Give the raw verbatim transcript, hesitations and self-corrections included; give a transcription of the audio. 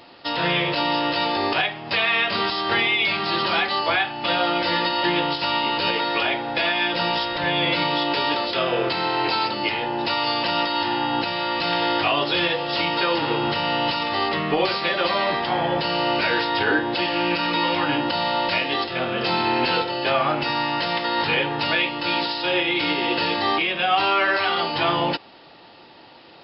Black Diamond Springs is like white flowered grits. You play Black Diamond Springs 'cause it's all you can get. 'Cause it, she told them, boys head on home. There's church in the morning and it's coming up dawn. They'll make me say it again or I'm gone.